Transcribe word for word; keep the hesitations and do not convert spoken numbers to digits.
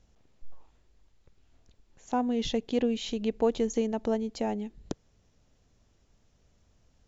самые шокирующие гипотезы инопланетяне